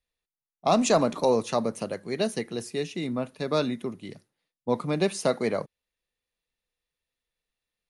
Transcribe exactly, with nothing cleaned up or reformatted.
ამჟამად ყოველ შაბათსა და კვირას ეკლესიაში იმართება ლიტურგია, მოქმედებს საკვირაო.